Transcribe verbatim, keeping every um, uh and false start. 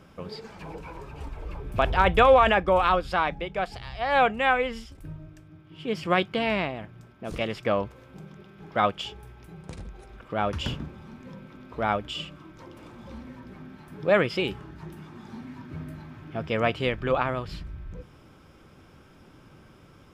But I don't wanna go outside because oh no, it's she's right there. Okay, let's go. Crouch. Crouch. Crouch. Where is he? Okay, right here, blue arrows.